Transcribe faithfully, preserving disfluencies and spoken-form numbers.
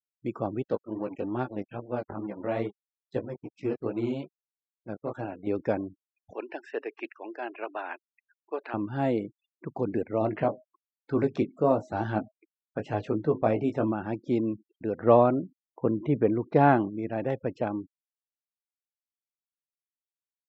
มีความวิตกกังวลกันมากเลยครับว่าทำอย่างไรจะไม่ติดเชื้อตัวนี้แล้วก็ขณะเดียวกันผลทางเศรษฐกิจของการระบาดก็ทำให้ทุกคนเดือดร้อนครับธุรกิจก็สาหัสประชาชนทั่วไปที่ทำมาหากินเดือดร้อนคนที่เป็นลูกจ้างมีรายได้ประจำ